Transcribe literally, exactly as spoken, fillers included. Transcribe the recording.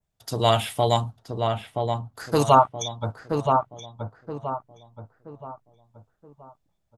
Kılar falan, kılar falan, kılar falan, Kızarmış bak, kılar kızarmış falan, bak, kılar falan, kızarmış bak, kızarmış.